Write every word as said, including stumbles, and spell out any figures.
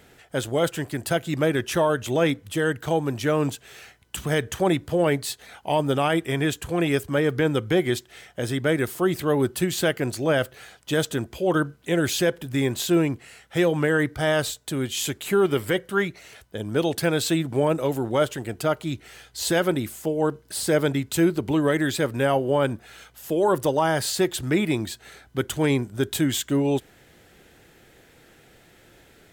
As Western Kentucky made a charge late, Jared Coleman-Jones had twenty points on the night, and his twentieth may have been the biggest as he made a free throw with two seconds left. Justin Porter intercepted the ensuing Hail Mary pass to secure the victory, and Middle Tennessee won over Western Kentucky seventy-four seventy-two. The Blue Raiders have now won four of the last six meetings between the two schools.